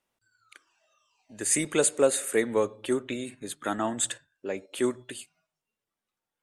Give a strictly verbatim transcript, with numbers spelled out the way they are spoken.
The C plus plus framework Qt is pronounced like Qt.